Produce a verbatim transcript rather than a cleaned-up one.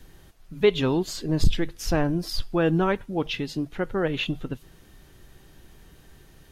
Vigils, in a strict sense, were night watches in preparation for the